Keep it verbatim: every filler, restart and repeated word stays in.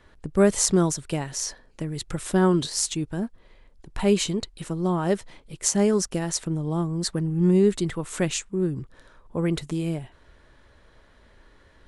The breath smells of gas. There is profound stupor. The patient, if alive, exhales gas from the lungs when removed into a fresh room or into the air.